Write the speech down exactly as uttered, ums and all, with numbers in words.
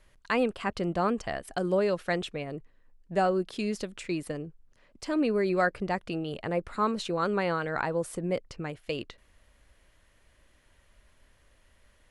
I am Captain Dantes, a loyal Frenchman, though accused of treason. Tell me where you are conducting me, and I promise you on my honor I will submit to my fate.